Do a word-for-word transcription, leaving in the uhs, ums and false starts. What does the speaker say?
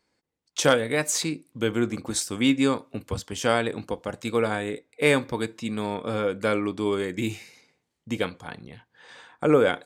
Ciao ragazzi, benvenuti in questo video un po' speciale, un po' particolare e un pochettino eh, dall'odore di, di campagna. Allora,